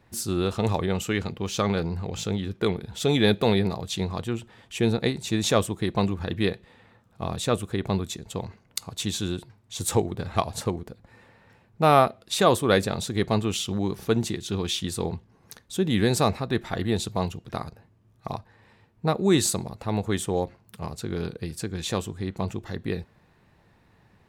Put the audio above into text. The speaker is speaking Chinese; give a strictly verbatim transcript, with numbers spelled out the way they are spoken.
词很好用，所以很多商人或生意的动生意人动了点脑筋，就是宣称哎，其实酵素可以帮助排便啊，酵素可以帮助减重，好，其实是错误的，好，错误的。那酵素来讲是可以帮助食物分解之后吸收，所以理论上它对排便是帮助不大的。好，那为什么他们会说啊，这个哎，这个酵素可以帮助排便？